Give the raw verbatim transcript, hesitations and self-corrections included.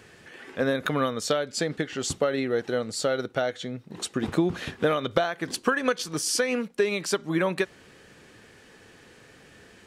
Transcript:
And then coming on the side, same picture of Spidey right there on the side of the packaging. Looks pretty cool. Then on the back, it's pretty much the same thing except we don't get